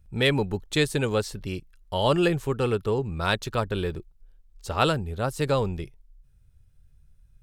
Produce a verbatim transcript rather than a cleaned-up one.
మేము బుక్ చేసిన వసతి ఆన్లైన్ ఫోటోలతో మ్యాచ్ కాటల్లేదు, చాలా నిరాశగా ఉంది.